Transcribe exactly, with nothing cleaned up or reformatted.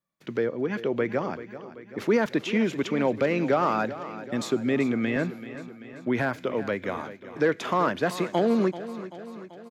We have to obey God. If we have to choose between obeying God and submitting to men, we have to obey God. There are times, that's the only